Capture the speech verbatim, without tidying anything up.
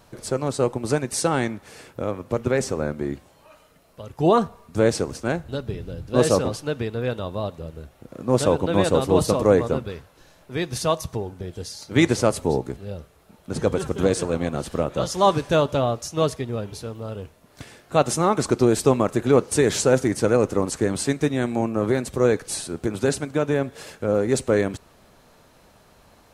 Ar nosaukumu Zenit Sign par dvēselēm bija. Par ko? Dvēseles, ne? Nebija, ne. Dvēseles nosaukums. Nebija nevienā vārdā, ne. Nosaukumu ne, nosauc lūdzu tam projektam. Nebija. Vides atspulgi bija tas. Vides atspulgi. Jā. Es kāpēc par dvēselēm ienāca prātā. Tas labi tev tāds noskaņojums vienmēr ir. Kā tas nākas, ka tu esi tomēr tik ļoti cieši saistīts ar elektroniskajiem sintiņiem un viens projekts pirms desmit gadiem, iespējams